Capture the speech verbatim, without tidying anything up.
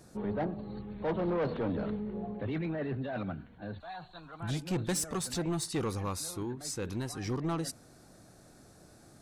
Díky bezprostřednosti rozhlasu se dnes žurnalist